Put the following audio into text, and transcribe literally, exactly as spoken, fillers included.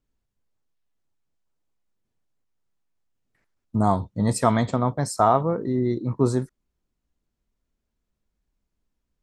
Não, inicialmente eu não pensava e, inclusive,